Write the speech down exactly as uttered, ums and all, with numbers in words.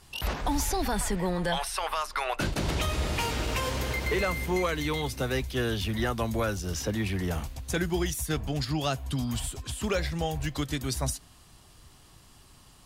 En cent vingt secondes. En cent vingt secondes. Et l'info à Lyon, c'est avec Julien d'Amboise. Salut Julien. Salut Boris, bonjour à tous. Soulagement du côté de Saint-Cyr.